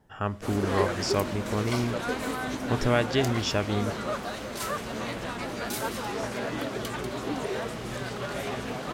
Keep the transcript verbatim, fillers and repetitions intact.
هم پول را حساب می‌کنیم متوجه می‌شویم